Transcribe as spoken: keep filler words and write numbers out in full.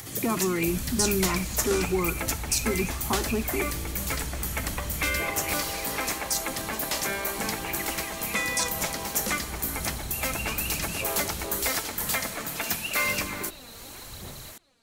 Discovery, the master work. It was partly fixed.